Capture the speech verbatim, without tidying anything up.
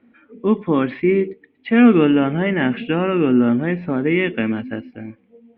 او پرسید: چرا گلدانهای نقشدار و گلدانهای ساده‌ی یک قیمت هستند؟